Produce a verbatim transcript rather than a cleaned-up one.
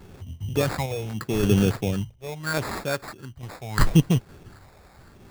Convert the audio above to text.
Definitely included in this one. Romance, sex, and performance.